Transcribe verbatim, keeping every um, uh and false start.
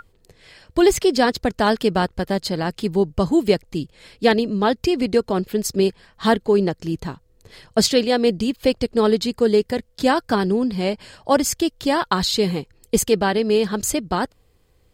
Police की जांच पड़ताल के बाद पता चला कि वो बहु व्यक्ति यानी मल्टी वीडियो कॉन्फ्रेंस में हर कोई नकली था। ऑस्ट्रेलिया में डीप फेक टेक्नोलॉजी को लेकर क्या कानून है और इसके क्या आशय हैं, इसके बारे में हमसे बात